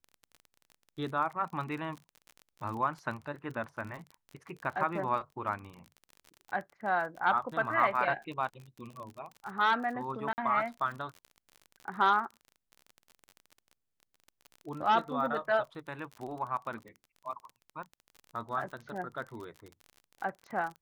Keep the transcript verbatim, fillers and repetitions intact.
केदारनाथ मंदिर में भगवान शंकर के दर्शन है। इसकी कथा भी अच्छा बहुत पुरानी है। अच्छा, आपको आपने पता है क्या? महाभारत के बारे में सुना होगा। हाँ, मैंने तो जो सुना है। पांच पांडव, हाँ, तो उनके आप मुझे द्वारा बताओ। सबसे पहले वो वहां पर गए और वहां पर भगवान शंकर अच्छा प्रकट हुए थे। अच्छा